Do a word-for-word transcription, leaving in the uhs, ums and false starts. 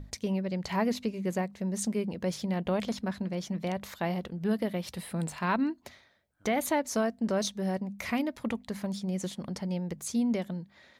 gegenüber dem Tagesspiegel gesagt, wir müssen gegenüber China deutlich machen, welchen Wert Freiheit und Bürgerrechte für uns haben. Deshalb sollten deutsche Behörden keine Produkte von chinesischen Unternehmen beziehen, deren